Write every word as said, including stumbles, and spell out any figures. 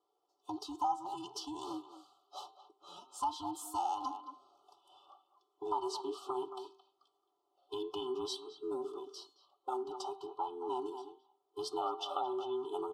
In two thousand eighteen, Sessions said, "Let us be frank, a dangerous movement, undetected by many, is now challenging and